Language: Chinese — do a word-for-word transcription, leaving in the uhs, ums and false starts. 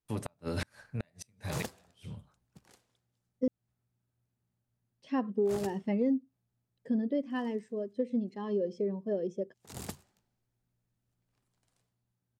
复杂的男性谈恋爱是吗？差不多吧，反正可能对他来说，就是你知道有一些人会有一些